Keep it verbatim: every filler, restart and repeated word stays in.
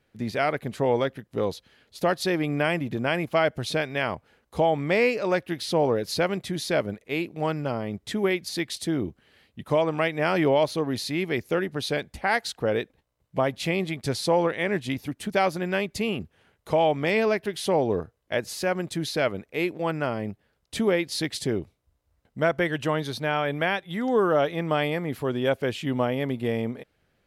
these out-of-control electric bills. Start saving ninety to ninety-five percent now. Call May Electric Solar at seven two seven, eight one nine, two eight six two. You call them right now, you'll also receive a thirty percent tax credit by changing to solar energy through two thousand nineteen. Call May Electric Solar at seven two seven, eight one nine, two eight six two. Matt Baker joins us now. And Matt, you were uh, in Miami for the F S U Miami game.